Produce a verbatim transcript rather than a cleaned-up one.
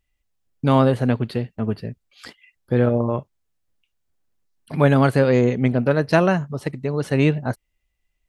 No, de esa no escuché, no escuché. Pero bueno, Marce, eh, me encantó la charla. No sé que tengo que salir.